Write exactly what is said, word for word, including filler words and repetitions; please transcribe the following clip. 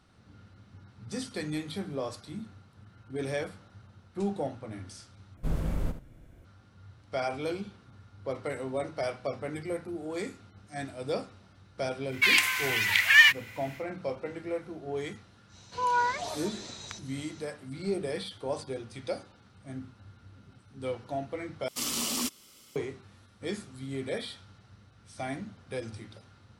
This tangential velocity will have two components, parallel, one perpendicular to O A and other parallel to O A. The component perpendicular to O A is V, V A dash cos del theta, and the component parallel to O A is V A dash sin del theta.